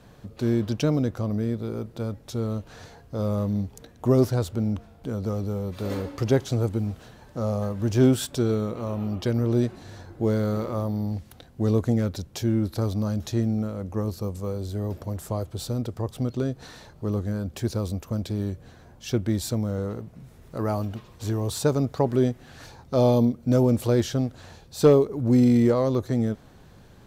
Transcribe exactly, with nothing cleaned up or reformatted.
The, the German economy, the, that uh, um, growth has been, uh, the, the, the projections have been uh, reduced uh, um, generally, where um, we're looking at a two thousand nineteen uh, growth of uh, zero point five percent approximately. We're looking at two thousand twenty should be somewhere around zero point seven probably, um, no inflation. So we are looking at